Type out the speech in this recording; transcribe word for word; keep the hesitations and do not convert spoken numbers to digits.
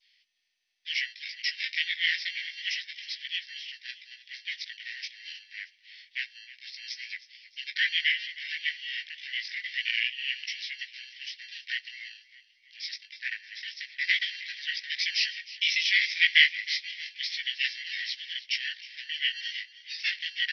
Причем даже ваши лайки, они длятся минут, даже в потомственной деятельности управления президентским тренерским уровнем. Я просто не следил. Но, по крайней мере, он проводил определенные исследования и очень сильно промахнулся. Поэтому, естественно, повторим, впоследствии побеждал ему, как известно, Максим Шилов. И сейчас ребята снова выпустили возможность выбрать человека по фамилии Муха. Муха – это